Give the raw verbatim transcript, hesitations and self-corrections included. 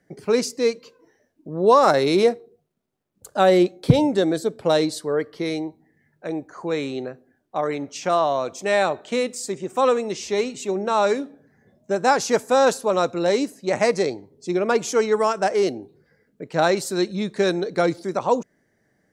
simplistic way, a kingdom is a place where a king and queen are in charge. Now, kids, if you're following the sheets, you'll know that that's your first one, I believe, your heading. So you've got to make sure you write that in, okay, so that you can go through the whole